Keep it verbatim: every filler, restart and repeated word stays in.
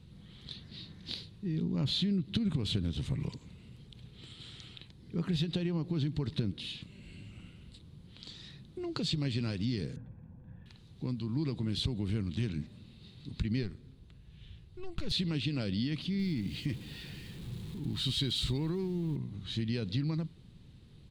Eu assino tudo que você Nessa falou. Eu acrescentaria uma coisa importante. Nunca se imaginaria, quando Lula começou o governo dele, o primeiro, nunca se imaginaria que o sucessor seria Dilma na